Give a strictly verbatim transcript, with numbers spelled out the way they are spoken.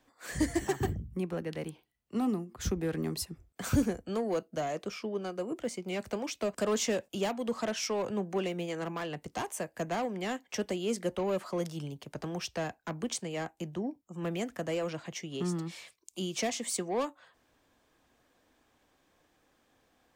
Не благодари. Ну-ну, к шубе вернемся. Ну вот, да, эту шубу надо выбросить. Но я к тому, что, короче, я буду хорошо, ну, более-менее нормально питаться, когда у меня что-то есть готовое в холодильнике. Потому что обычно я иду в момент, когда я уже хочу есть. Mm-hmm. И чаще всего...